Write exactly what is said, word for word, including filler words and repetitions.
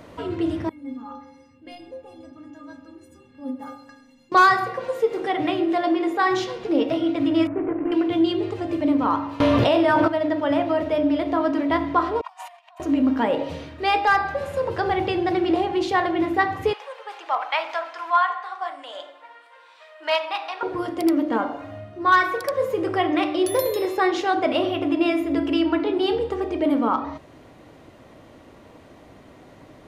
පිළිගන්නවා වෙන්න දෙල්ලපුණ තවත් උණුසුම් පුවතක්. මාසිකව සිදු කරන ඉන්ධන මිල සංශෝධනයට හෙට දිනේ සිදු කිරීමට නියමිතව තිබෙනවා. ඒ ලෝක වෙළඳ පොලේ වර්තෙල් මිල තවදුරටත් පහළ සුබිමකයි. මේ තත්ත්වය සමග මෙරට ඉන්ධන මිලෙහි විශාල වෙනසක් සිදු වනු ඇති බවටයි තොරතුරු වාර්තා වන්නේ. මෙන්න එම පුවත නැවතත් මාසිකව සිදු කරන ඉන්ධන මිල සංශෝධනය හෙට දිනේ සිදු කිරීමට නියමිතව තිබෙනවා.